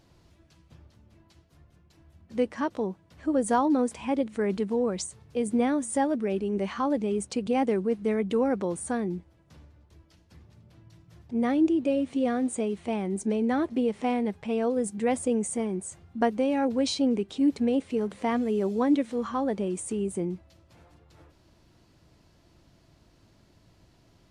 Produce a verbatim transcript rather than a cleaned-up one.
The couple, who was almost headed for a divorce, is now celebrating the holidays together with their adorable son. ninety day fiancé fans may not be a fan of Paola's dressing sense, but they are wishing the cute Mayfield family a wonderful holiday season.